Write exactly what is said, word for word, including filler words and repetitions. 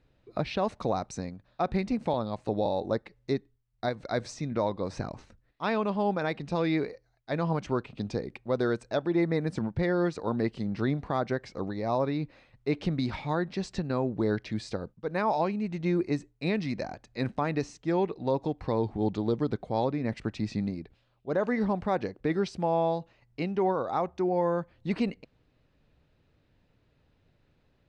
a shelf collapsing, a painting falling off the wall. Like it, I've I've seen it all go south. I own a home, and I can tell you, I know how much work it can take. Whether it's everyday maintenance and repairs or making dream projects a reality, it can be hard just to know where to start. But now all you need to do is Angie that and find a skilled local pro who will deliver the quality and expertise you need. Whatever your home project, big or small, indoor or outdoor, you can